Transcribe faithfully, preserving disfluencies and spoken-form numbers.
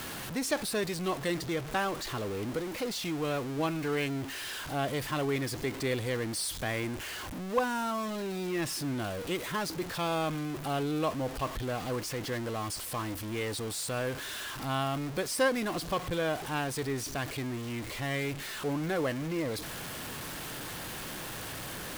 This episode is not going to be about Halloween, but in case you were wondering uh, if Halloween is a big deal here in Spain, well, yes and no. It has become a lot more popular, I would say, during the last five years or so, um, but certainly not as popular as it is back in the U K, or nowhere near as